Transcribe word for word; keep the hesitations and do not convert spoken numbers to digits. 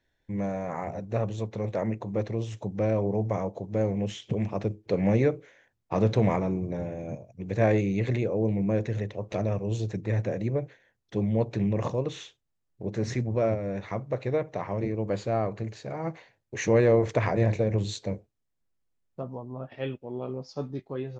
ما قدها بالظبط. لو انت عامل كوبايه رز، كوبايه وربع او كوبايه ونص، تقوم حاطط ميه، حاططهم على ال- البتاع يغلي. اول ما الميه تغلي تحط عليها الرز، تديها تقريبا، تقوم موطي النار خالص، وتسيبه بقى حبه كده بتاع حوالي ربع ساعه او تلت ساعه وشويه، وافتح عليها هتلاقي الرز استوى. طب والله حلو، والله الوصفات دي كويسة